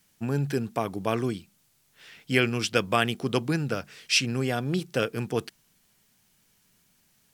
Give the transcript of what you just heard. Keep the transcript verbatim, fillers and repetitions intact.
mânt în paguba lui. El nu-și dă banii cu dobândă și nu ia mită împotriva